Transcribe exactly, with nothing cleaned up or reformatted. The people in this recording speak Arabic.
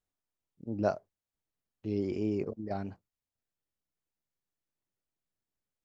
لا. ايه ايه قول لي عنها.